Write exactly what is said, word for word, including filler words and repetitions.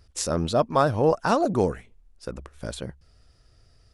"Sums up my whole allegory," said the professor.